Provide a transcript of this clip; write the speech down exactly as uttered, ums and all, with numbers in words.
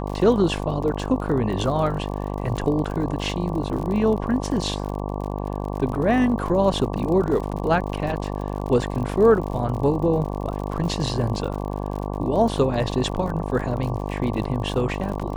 Tilda's father took her in his arms and told her that she was a real princess. The Grand Cross of the Order of the Black Cat was conferred upon Bobo by Princess Zenza, who also asked his pardon for having treated him so shabbily.